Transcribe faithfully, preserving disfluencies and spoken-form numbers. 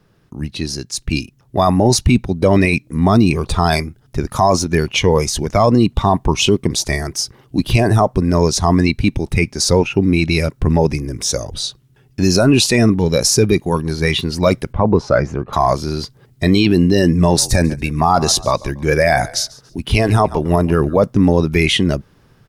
reaches its peak. While most people donate money or time to the cause of their choice without any pomp or circumstance, we can't help but notice how many people take to social media promoting themselves. It is understandable that civic organizations like to publicize their causes, and even then most tend to be modest about their good acts. We can't help but wonder what the motivation of